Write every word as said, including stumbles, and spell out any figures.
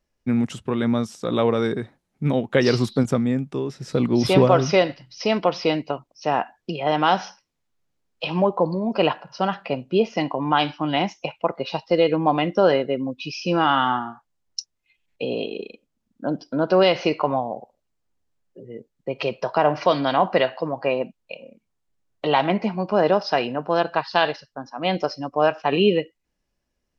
tienen muchos problemas a la hora de no callar sus pensamientos, es algo cien por usual. ciento, cien por ciento. O sea, y además es muy común que las personas que empiecen con mindfulness es porque ya estén en un momento de, de muchísima, eh, no, no te voy a decir como de, de que tocaron fondo, ¿no? Pero es como que eh, la mente es muy poderosa y no poder callar esos pensamientos y no poder salir